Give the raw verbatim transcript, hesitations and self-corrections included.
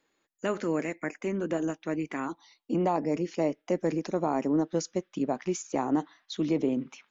L'autore, partendo dall'attualità, indaga e riflette per ritrovare una prospettiva cristiana sugli eventi.